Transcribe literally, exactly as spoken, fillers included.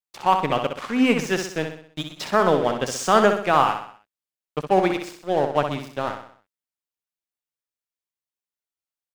talking about, the pre-existent, the eternal one, the Son of God, before we explore what he's done.